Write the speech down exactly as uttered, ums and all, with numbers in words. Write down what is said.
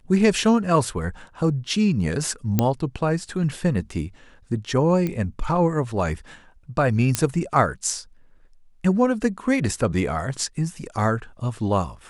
We have shown elsewhere how genius multiplies to infinity the joy and power of life by means of the arts. And one of the greatest of the arts is the art of love.